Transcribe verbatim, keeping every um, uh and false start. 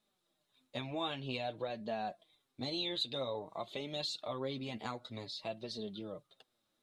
In one he had read that, many years ago, a famous Arabian alchemist had visited Europe.